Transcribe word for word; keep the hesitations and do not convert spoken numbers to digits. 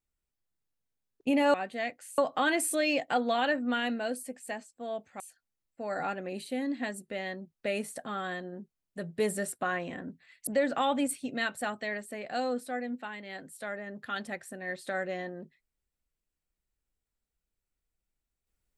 You know, projects. So honestly, a lot of my most successful projects for automation has been based on the business buy-in. So there's all these heat maps out there to say, oh, start in finance, start in contact center, start in